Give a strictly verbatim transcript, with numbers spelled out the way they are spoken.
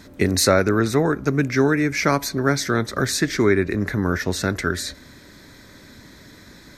Inside the resort, the majority of shops and restaurants are situated in commercial centers.